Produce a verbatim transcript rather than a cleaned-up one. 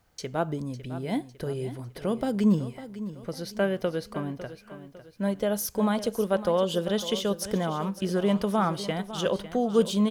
Cię baby nie bije, to jej wątroba gnije. Pozostawię to bez komentarzy. No i teraz skumajcie kurwa to, że wreszcie się ocknęłam i zorientowałam się, że od pół godziny